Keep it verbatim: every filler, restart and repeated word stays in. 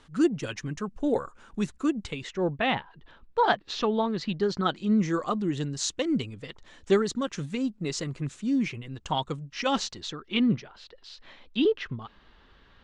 good judgment or poor, with good taste or bad. But, so long as he does not injure others in the spending of it, there is much vagueness and confusion in the talk of justice or injustice. Each must